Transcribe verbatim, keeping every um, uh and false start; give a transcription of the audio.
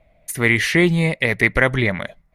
решения этой проблемы.